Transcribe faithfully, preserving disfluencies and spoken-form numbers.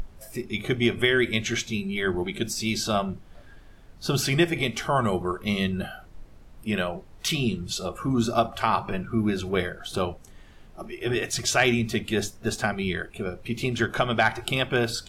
it could be a very interesting year where we could see some some significant turnover in, you know, teams of who's up top and who is where. So I mean, it's exciting to get this time of year. Teams are coming back to campus.